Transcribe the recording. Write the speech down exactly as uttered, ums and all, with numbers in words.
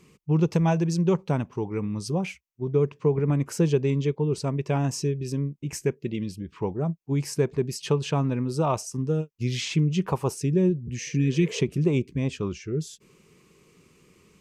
Burada temelde bizim dört tane programımız var. Bu dört program hani kısaca değinecek olursam bir tanesi bizim X-Lab dediğimiz bir program. Bu X-Lab'le biz çalışanlarımızı aslında girişimci kafasıyla düşünecek şekilde eğitmeye çalışıyoruz.